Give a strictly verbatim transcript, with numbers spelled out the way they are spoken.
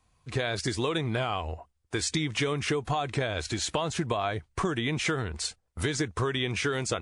Podcast is loading now. The Steve Jones Show podcast is sponsored by Purdy Insurance. Visit Purdy Insurance on